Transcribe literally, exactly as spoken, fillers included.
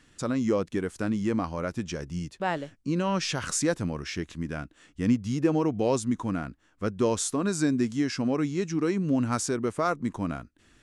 مثلا یاد گرفتن یه مهارت جدید. بله. اینا شخصیت ما رو شکل میدن، یعنی دید ما رو باز میکنن و داستان زندگی شما رو یه جورایی منحصر به فرد میکنن.